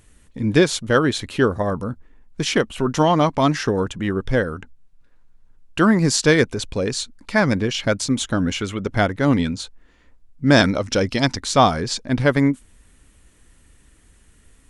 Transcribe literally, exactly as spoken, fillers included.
In this very secure harbor, the ships were drawn up on shore to be repaired. During his stay at this place, Cavendish had some skirmishes with the Patagonians, men of gigantic size and having